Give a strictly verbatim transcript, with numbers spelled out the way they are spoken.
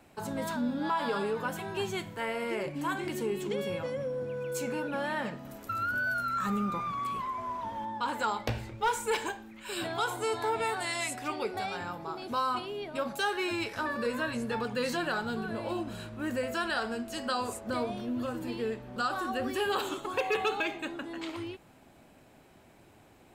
나중에 정말 여유가 생기실 때 사는 게 제일 좋으세요. 지금은 아닌 것 같아요. 맞아. 버스 버스 타면은 그런 거 있잖아요. 막, 막 옆자리하고 내 자리인데 막 내 자리 안 앉으면 어? 왜 내 자리 안 앉지? 나, 나 뭔가 되게 나한테 냄새나 이러고 있잖아.